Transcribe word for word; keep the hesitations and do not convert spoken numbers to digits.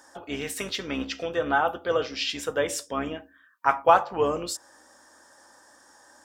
e recentemente condenado pela Justiça da Espanha a quatro anos